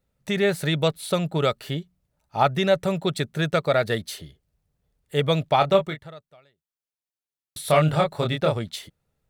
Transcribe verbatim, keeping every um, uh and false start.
ମୂର୍ତ୍ତିରେ ଶ୍ରୀବତ୍ସଙ୍କୁ ରଖି ଆଦିନାଥଙ୍କୁ ଚିତ୍ରିତ କରାଯାଇଛି ଏବଂ ପାଦପୀଠର ତଳେ ଷଣ୍ଢ ଖୋଦିତ ହୋଇଛି ।